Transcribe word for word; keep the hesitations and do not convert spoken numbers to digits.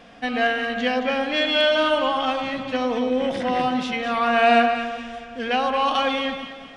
على جبل لرأيته خاشعا لرأيت